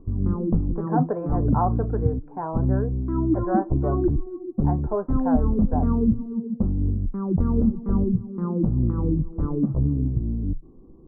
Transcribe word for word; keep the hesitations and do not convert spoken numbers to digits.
The company has also produced calendars, address books, and postcard sets.